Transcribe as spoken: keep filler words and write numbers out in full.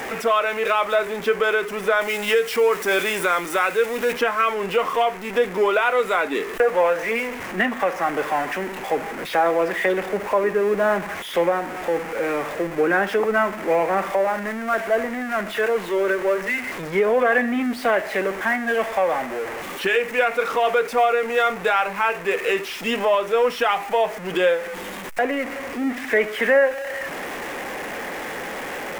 طارمی قبل از اینکه بره تو زمین یه چرت ریزم زده بوده که همونجا خواب دیده گله رو زده. بازی نمیخواستم بخوام چون خب شب بازی خیلی خوب خوابیده بودم، صبحم خب خوب بلند شده بودم، واقعا خوابم نمیومد، ولی نمیدونم چرا ظهر بازی یهو برای نیم ساعت چهل و پنج دقیقه خوابم برد. کیفیت خواب طارمی هم در حد اچ دی واضح و شفاف بوده، ولی این فکره